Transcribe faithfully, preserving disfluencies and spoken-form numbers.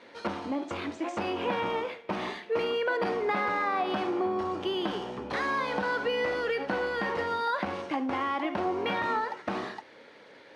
난 참 섹시해. 미모는 나의 무기. I'm a beautiful girl. 다 나를 보면